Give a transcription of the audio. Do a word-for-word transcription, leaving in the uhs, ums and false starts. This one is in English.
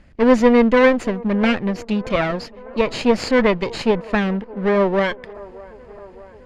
It was an endurance of monotonous details, yet she asserted that she had found real work.